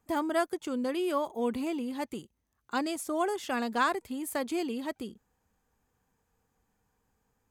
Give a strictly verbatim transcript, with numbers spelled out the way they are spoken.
ધમરક ચૂંદડીઓ ઓઢેલી હતી, અને સોળ શણગારથી સજેલી હતી.